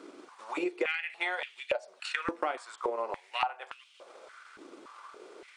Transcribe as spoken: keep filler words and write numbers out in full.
We've got it here, and we've got some killer prices going on a lot of different